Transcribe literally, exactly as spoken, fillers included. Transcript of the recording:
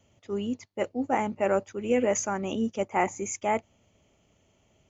توییت به او و امپراتوری رسانه‌ای که تأسیس کرد